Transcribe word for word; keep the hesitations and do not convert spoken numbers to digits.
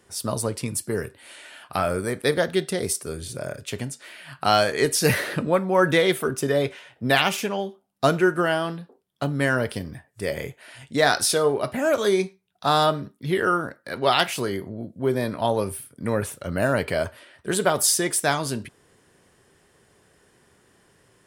Smells like Teen Spirit. Uh, they, they've got good taste, those uh, chickens. Uh, it's one more day for today. National Underground American Day. Yeah, so apparently um, here, well, actually w- within all of North America, there's about six thousand people